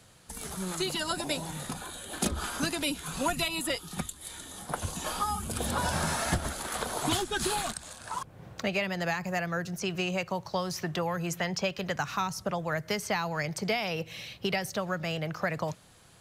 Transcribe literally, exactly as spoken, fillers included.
T J, look at me. Look at me. What day is it? Close the door. They get him in the back of that emergency vehicle, close the door. He's then taken to the hospital where at this hour and today, he does still remain in critical